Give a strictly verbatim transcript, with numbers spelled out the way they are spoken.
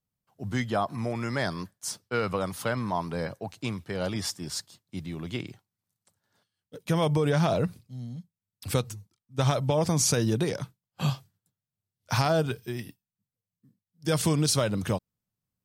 och bygga monument över en främmande och imperialistisk ideologi. Kan vi börja här? Mm. För att det här, bara att han säger det. Här, det har funnits Sverigedemokrater